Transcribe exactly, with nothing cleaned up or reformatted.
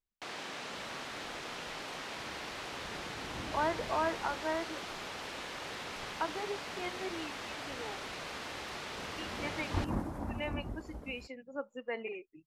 और और अगर अगर इसके अंदर ये चीज हो कि जैसे कि तूने मेरे को सिचुएशन तो सबसे पहले ये थी